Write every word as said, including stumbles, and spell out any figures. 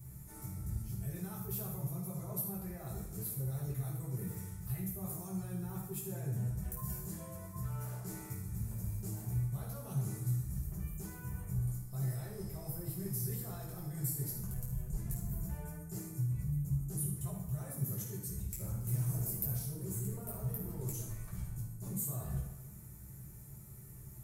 Eine Nachbeschaffung von Verbrauchsmaterial ist für Radl kein Problem. Einfach online nachbestellen. Weitermachen. Bei Radl kaufe ich mit Sicherheit am günstigsten. Zu Top-Preisen versteht sich. Dann hat sich das schon wie viel mal an den Brot. Und zwar